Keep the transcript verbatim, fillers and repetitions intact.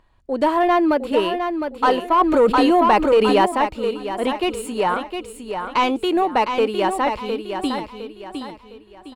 उदाहरणांमध्ये alpha प्रोटिओबॅक्टेरियासाठी rickettsia, अँटिनोबॅक्टेरियासाठी T.